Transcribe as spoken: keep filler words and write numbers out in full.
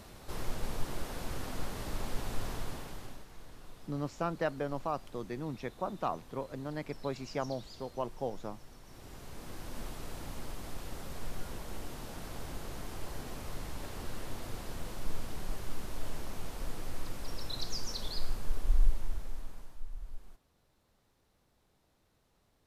Nonostante abbiano fatto denunce e quant'altro, e non è che poi si sia mosso qualcosa.